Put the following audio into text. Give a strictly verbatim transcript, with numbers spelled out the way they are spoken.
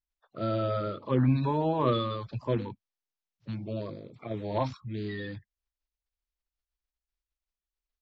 Euh, Olmo euh, contre Olmo. Donc bon, euh, à voir, mais